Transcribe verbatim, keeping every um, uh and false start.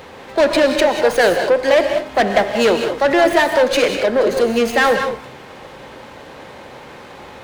Của trường Trung học cơ sở Cốt-Lết, phần đọc hiểu có đưa ra câu chuyện có nội dung như sau.